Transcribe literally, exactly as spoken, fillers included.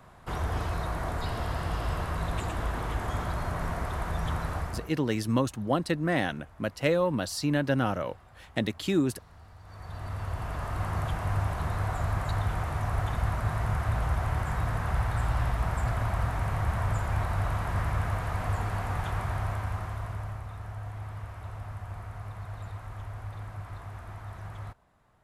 Italy's most wanted man, Matteo Messina Denaro, and accused